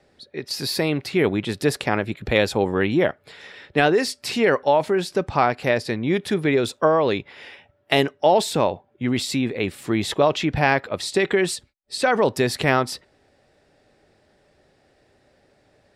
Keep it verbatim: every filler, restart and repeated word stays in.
It's the same tier. We just discount if you can pay us over a year. Now, this tier offers the podcast and YouTube videos early, and also you receive a free Squelchy pack of stickers, several discounts,